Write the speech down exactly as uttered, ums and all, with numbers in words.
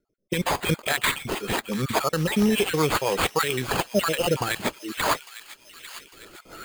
Instant action systems are mainly a resource phrase or itemized use.